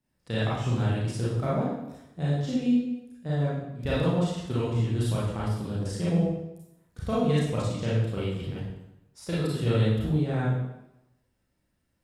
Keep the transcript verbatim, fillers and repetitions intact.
te asynary sterówkowe, czyli wiadomość, którą musisz wysłać państwu norweskiemu, kto jest właścicielem twojej firmy. Z tego, co się orientuję,